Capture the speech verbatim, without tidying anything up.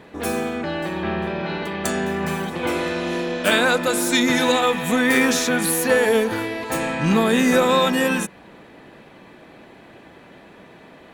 Эта сила выше всех, но ее нельзя